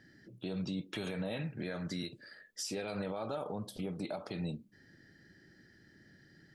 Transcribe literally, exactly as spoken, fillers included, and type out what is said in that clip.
Wir haben die Pyrenäen, wir haben die Sierra Nevada und wir haben die Apennin.